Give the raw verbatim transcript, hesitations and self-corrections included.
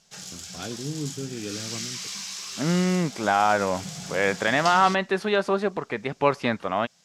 Algún socio yo les hago a mente. Mmm, claro. Pues el tren es más a mente suya, socio, porque es diez por ciento, ¿no?